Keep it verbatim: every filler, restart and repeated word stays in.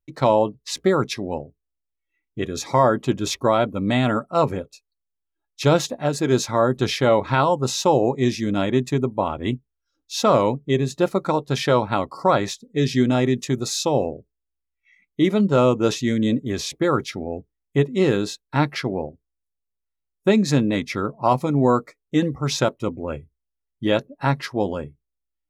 be called spiritual. It is hard to describe the manner of it. Just as it is hard to show how the soul is united to the body, so it is difficult to show how Christ is united to the soul. Even though this union is spiritual, it is actual. Things in nature often work imperceptibly, yet actually.